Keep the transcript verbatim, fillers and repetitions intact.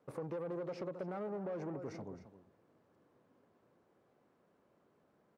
ফোনটি আমার নিকট দর্শক আপনার নাম এবং বয়স বলে প্রশ্ন করুন।